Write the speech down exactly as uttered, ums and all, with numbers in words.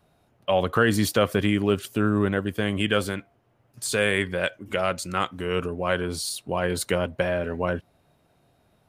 all the crazy stuff that he lived through and everything. He doesn't say that God's not good or why does why is God bad or why